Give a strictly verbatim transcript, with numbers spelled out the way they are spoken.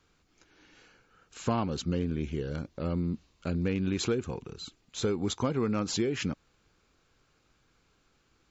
farmers mainly here, um, and mainly slaveholders. So it was quite a renunciation.